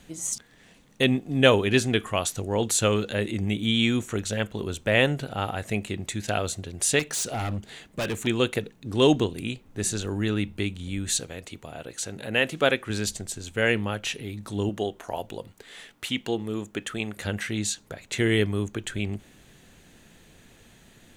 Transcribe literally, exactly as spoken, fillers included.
And no, it isn't across the world. So uh, in the E U, for example, it was banned, uh, I think, in two thousand six. Um, but if we look at globally, this is a really big use of antibiotics. And, and antibiotic resistance is very much a global problem. People move between countries, bacteria move between